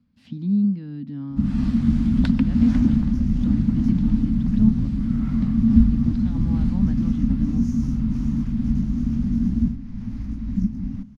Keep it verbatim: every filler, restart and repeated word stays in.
feeling, euh, d'un... tout ce qui va avec, quoi. Juste envie de baiser tout le temps, quoi. Et contrairement à avant, maintenant j'ai vraiment